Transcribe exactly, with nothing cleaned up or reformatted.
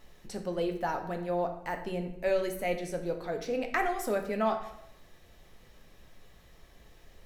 to believe that when you're at the early stages of your coaching, and also if you're not